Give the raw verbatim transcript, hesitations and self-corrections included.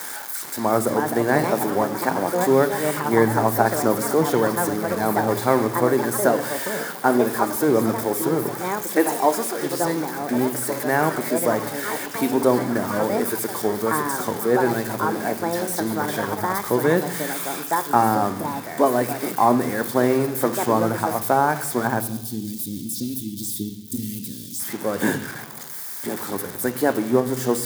Tomorrow's the opening night of the One Catwalk Tour here in Halifax, Nova Scotia, where I'm sitting right now in my hotel room recording this, so I'm going to come through, I'm going to pull through. It's also so interesting being sick now, because, like, people don't know if it's a cold or if it's COVID, and, like, I've been, I've been testing to make sure I don't have COVID. Um, but, like, on the airplane from Toronto to Halifax, when I have some flu and stuff, you just feel daggers. People are like, you have COVID. It's like, yeah, but you also chose